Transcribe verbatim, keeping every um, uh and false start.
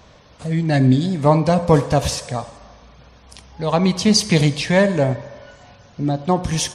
à une amie, Wanda Poltawska. Leur amitié spirituelle est maintenant plus